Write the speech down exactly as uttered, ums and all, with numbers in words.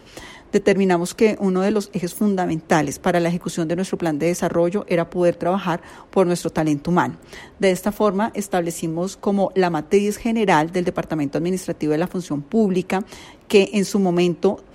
determinamos que uno de los ejes fundamentales para la ejecución de nuestro plan de desarrollo era poder trabajar por nuestro talento humano. De esta forma, establecimos como la matriz general del Departamento Administrativo de la Función Pública, que en su momento